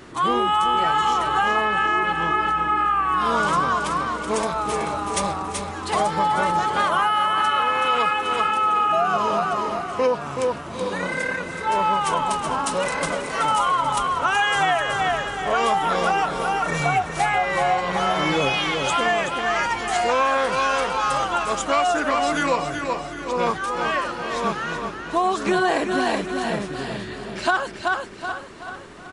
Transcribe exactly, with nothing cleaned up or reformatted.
Šta se dogodilo? Pogledaj, kak, kak,